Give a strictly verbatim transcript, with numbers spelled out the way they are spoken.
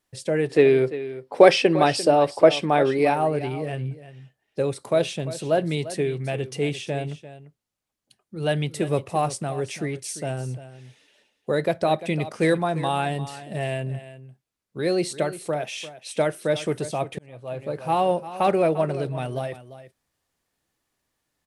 I started to question myself, question my reality, and those questions led me to meditation, led me to Vipassana retreats, and where I got the opportunity to clear my mind and really start fresh, start fresh with this opportunity of life. Like, how how do I want to live my life?